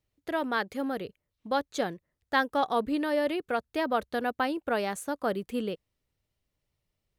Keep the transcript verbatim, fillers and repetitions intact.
ଚଳଚ୍ଚିତ୍ର ମାଧ୍ୟମରେ ବଚ୍ଚନ୍ ତାଙ୍କ ଅଭିନୟରେ ପ୍ରତ୍ୟାବର୍ତ୍ତନ ପାଇଁ ପ୍ରୟାସ କରିଥିଲେ ।